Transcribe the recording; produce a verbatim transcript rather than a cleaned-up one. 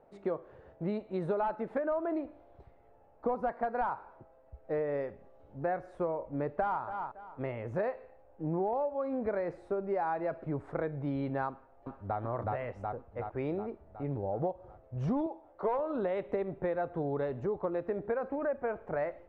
rischio di isolati fenomeni. Cosa accadrà? Eh, verso metà mese, nuovo ingresso di aria più freddina da nord-est da, da, e quindi da, da, di nuovo giù con le temperature, giù con le temperature per tre